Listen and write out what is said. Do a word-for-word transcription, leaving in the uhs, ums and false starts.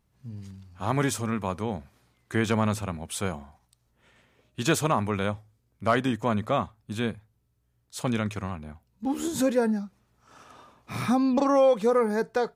음. 아무리 손을 봐도 괴점하는 사람 없어요. 이제 선 안 볼래요. 나이도 있고 하니까 이제 선이랑 결혼하네요. 무슨 소리 하냐. 함부로 결혼했다